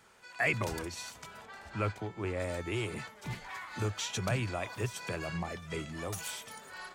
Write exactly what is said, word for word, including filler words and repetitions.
Hey, boys. Look what we had here. Looks to me like this fella might be lost.